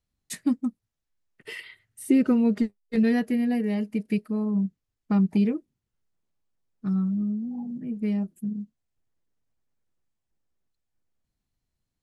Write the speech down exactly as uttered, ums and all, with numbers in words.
Sí, como que uno ya tiene la idea del típico vampiro. Ah, idea.